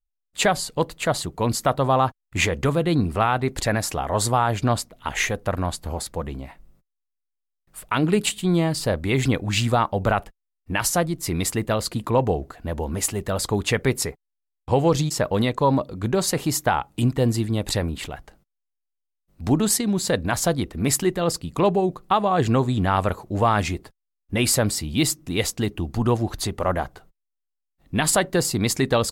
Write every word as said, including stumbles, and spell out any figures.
Čas od času konstatovala, že do vedení vlády přenesla rozvážnost a šetrnost hospodyně. V angličtině se běžně užívá obrat nasadit si myslitelský klobouk nebo myslitelskou čepici. Hovoří se o někom, kdo se chystá intenzivně přemýšlet. Budu si muset nasadit myslitelský klobouk a váš nový návrh uvážit. Nejsem si jist, jestli tu budovu chci prodat. Nasaďte si myslitelský